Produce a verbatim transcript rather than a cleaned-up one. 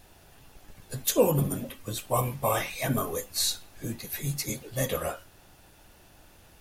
The tournament was won by Heimowitz, who defeated Lederer.